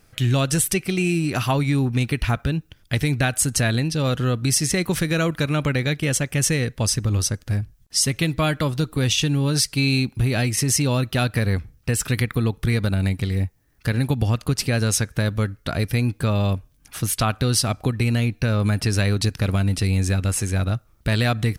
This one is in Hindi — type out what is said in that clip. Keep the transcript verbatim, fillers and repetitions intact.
Logistically how you make it happen, I think that's a challenge, और बीसीसीआई को फिगर आउट करना पड़ेगा कि ऐसा कैसे पॉसिबल हो सकता है। Second part of the question was कि भाई आईसीसी और क्या करे टेस्ट क्रिकेट को लोकप्रिय बनाने के लिए। करने को बहुत कुछ किया जा सकता है, but I think for starters आपको डे नाइट मैचेस आयोजित करवाने चाहिए ज़्यादा से ज़्यादा। पहले आप देखते